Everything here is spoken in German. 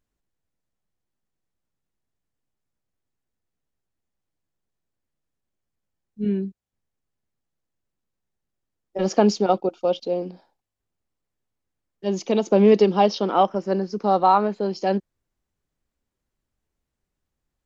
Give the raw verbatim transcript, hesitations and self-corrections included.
Hm. Ja, das kann ich mir auch gut vorstellen. Also ich kenne das bei mir mit dem Hals schon auch, dass wenn es super warm ist, dass ich dann